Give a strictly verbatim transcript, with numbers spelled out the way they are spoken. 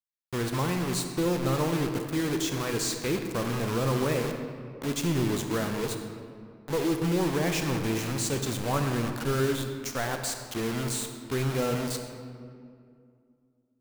for his mind was filled not only with the fear that she might escape from him and run away, which he knew was groundless, but with more rational visions such as wandering curs, traps, gins, spring guns,